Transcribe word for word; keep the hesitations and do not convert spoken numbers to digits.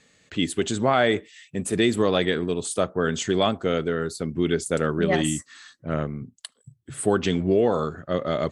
piece, which is why in today's world, I get a little stuck where in Sri Lanka, there are some Buddhists that are really yes. um, forging war uh,